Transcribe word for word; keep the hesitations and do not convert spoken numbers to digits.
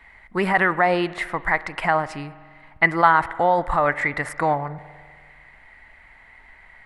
We had a rage for practicality and laughed all poetry to scorn.